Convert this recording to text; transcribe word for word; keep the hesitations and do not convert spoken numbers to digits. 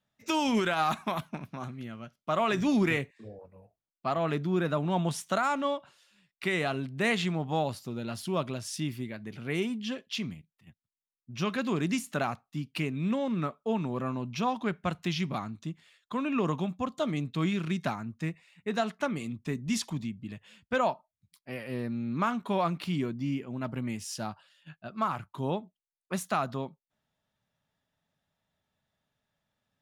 Mamma mia, parole dure. Parole dure da un uomo strano che al decimo posto della sua classifica del Rage ci mette giocatori distratti che non onorano gioco e partecipanti con il loro comportamento irritante ed altamente discutibile. Però eh, eh, manco anch'io di una premessa. Eh, Marco è stato